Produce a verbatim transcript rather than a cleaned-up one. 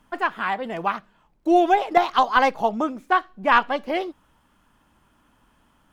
มันจะหายไปไหนวะกูไม่ได้เอาอะไรของมึงสักอย่างไปทิ้ง